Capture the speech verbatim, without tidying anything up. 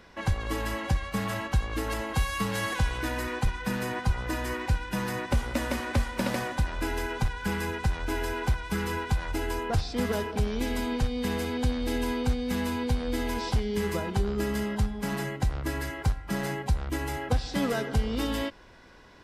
Shivaki Shivayu Shivaki